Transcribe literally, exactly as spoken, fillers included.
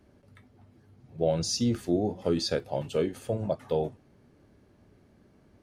黃師傅去石塘咀豐物道